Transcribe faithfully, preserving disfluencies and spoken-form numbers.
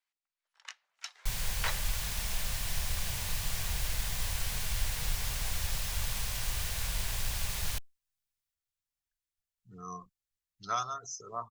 اه، لا لا الصراحة